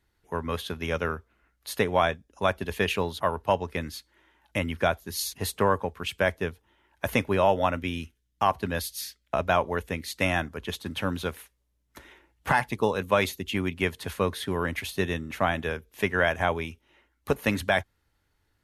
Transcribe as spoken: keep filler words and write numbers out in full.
where most of the other statewide elected officials are Republicans, and you've got this historical perspective. I think we all want to be optimists about where things stand, but just in terms of practical advice that you would give to folks who are interested in trying to figure out how we put things back